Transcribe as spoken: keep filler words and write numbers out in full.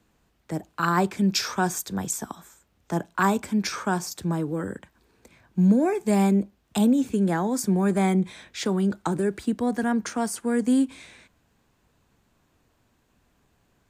that I can trust myself, that I can trust my word. More than anything else, more than showing other people that I'm trustworthy,